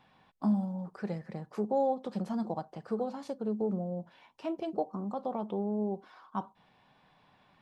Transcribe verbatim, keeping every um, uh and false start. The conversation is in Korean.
어 그래, 그래. 그것도 괜찮은 것 같아. 그거 사실 그리고 뭐 캠핑 꼭 안 가더라도 앞